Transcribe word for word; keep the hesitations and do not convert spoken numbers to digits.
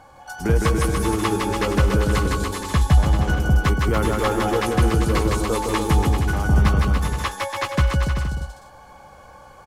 Blessed is the Lord that blesses. If you are the God,